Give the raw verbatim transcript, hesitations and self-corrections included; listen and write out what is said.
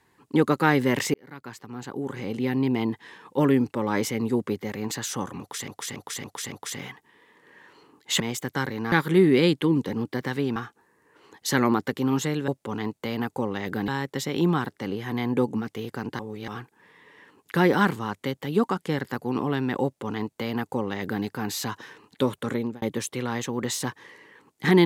joka kaiversi rakastamansa urheilijan nimen olympialaisen Jupiterinsa sormuksenkseen. Meistä tarinaa. Charlie ei tuntenut tätä viimaa. Sanomattakin on selvä opponentteina kollegani, että se imarteli hänen dogmatiikan taujaan. Kai arvaatte, että joka kerta kun olemme opponentteina kollegani kanssa tohtorin väitöstilaisuudessa, hänen